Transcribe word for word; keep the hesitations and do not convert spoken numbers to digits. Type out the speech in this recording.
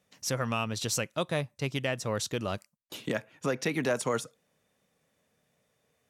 So her mom is just like, okay, take your dad's horse. Good luck. Yeah. It's like, take your dad's horse.